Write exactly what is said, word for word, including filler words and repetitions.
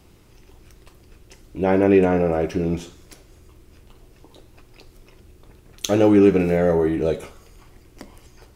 nine ninety-nine on iTunes. I know we live in an era where you like